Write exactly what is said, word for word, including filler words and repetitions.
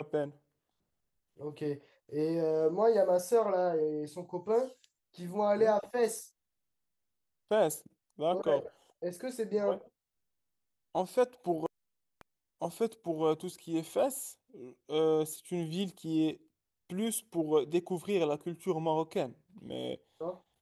peine. Ok. Et euh, moi, il y a ma sœur là et son copain qui vont aller à Fès. Fès, Ouais. d'accord. Est-ce que c'est bien? Ouais. En fait, pour, en fait, pour euh, tout ce qui est Fès, euh, c'est une ville qui est plus pour euh, découvrir la culture marocaine. Mais Non.